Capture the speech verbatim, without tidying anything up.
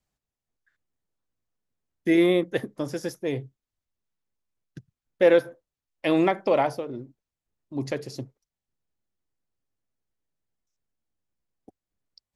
Sí, entonces, este, pero es es un actorazo el muchacho. Sí.